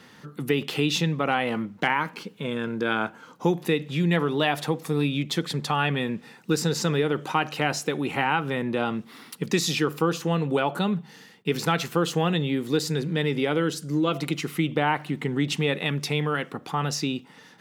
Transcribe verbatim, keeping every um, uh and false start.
vacation, but I am back, and uh, hope that you never left. Hopefully you took some time and listened to some of the other podcasts that we have. And um, if this is your first one, welcome. If it's not your first one and you've listened to many of the others, love to get your feedback. You can reach me at mtamer at proponisi